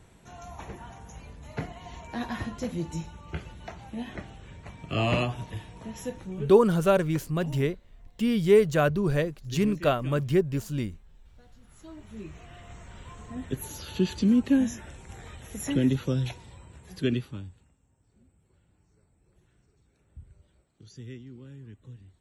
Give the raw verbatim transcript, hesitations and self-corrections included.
दोन हजार वीस मध्ये ती ये जादू है जिन का मध्ये दिसली. It's fifty meters. twenty-five. twenty-five. You say, hey, you, why are you recording?